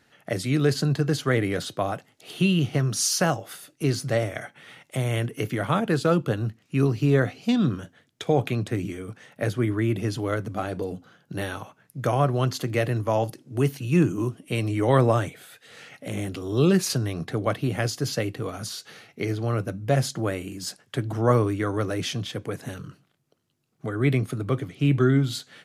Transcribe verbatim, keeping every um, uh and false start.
As you listen to this radio spot, He Himself is there. And if your heart is open, you'll hear Him talking to you as we read His Word, the Bible, now. God wants to get involved with you in your life. And listening to what He has to say to us is one of the best ways to grow your relationship with Him. We're reading from the book of Hebrews,